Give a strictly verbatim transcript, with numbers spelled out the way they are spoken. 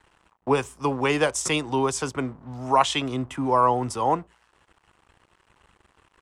with the way that Saint Louis has been rushing into our own zone.